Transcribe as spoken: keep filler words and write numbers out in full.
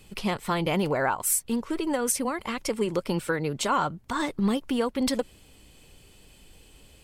you can't find anywhere else, including those who aren't actively looking for a new job, but might be open to the